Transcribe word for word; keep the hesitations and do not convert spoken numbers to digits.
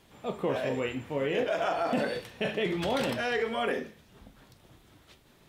Of course, hey. We're waiting for you. All right. Hey, good morning. Hey, good morning.